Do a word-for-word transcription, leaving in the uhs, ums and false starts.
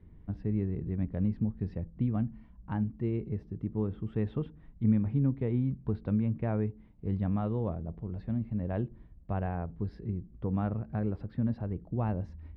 una serie de, de mecanismos que se activan ante este tipo de sucesos, y me imagino que ahí pues también cabe el llamado a la población en general para pues eh, tomar las acciones adecuadas